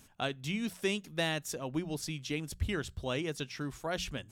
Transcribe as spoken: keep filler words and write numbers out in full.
Uh, do you think that uh, we will see James Pierce play as a true freshman?